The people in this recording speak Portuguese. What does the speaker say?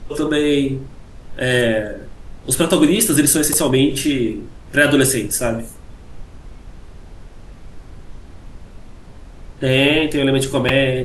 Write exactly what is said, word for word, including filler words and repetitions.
também. É, os protagonistas, eles são essencialmente pré-adolescentes, sabe? Tem, tem um elemento de comédia.